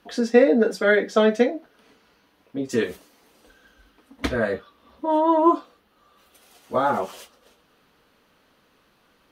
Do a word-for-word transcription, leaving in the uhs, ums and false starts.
boxes here, and that's very exciting. Me too. Okay. Oh, wow.